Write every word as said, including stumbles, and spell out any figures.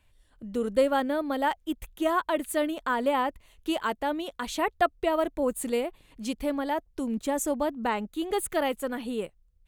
दुर्दैवानं मला इतक्या अडचणी आल्यात की आता मी अशा टप्प्यावर पोचलेय जिथे मला तुमच्यासोबत बँकिंगच करायचं नाहीये.